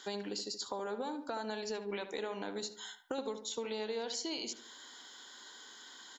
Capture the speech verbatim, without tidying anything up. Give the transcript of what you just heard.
ინგლისის ცხოვრება, გაანალიზებულია პიროვნების როგორც სულიერი არსი,